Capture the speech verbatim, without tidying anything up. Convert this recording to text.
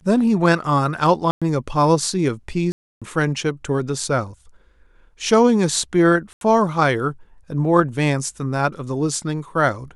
Then he went on outlining a policy of peace and friendship toward the South, showing a spirit far higher and more advanced than that of the listening crowd.